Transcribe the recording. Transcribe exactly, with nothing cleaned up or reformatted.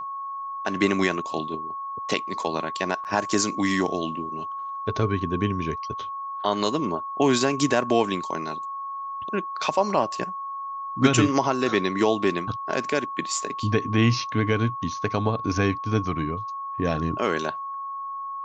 Hani benim uyanık olduğumu. Teknik olarak. Yani herkesin uyuyor olduğunu. E tabii ki de bilmeyecekler. Anladın mı? O yüzden gider bowling oynardım. Böyle kafam rahat ya. Bütün Garip. mahalle benim, yol benim. Evet, garip bir istek. De- değişik ve garip bir istek ama zevkli de duruyor. Yani Öyle.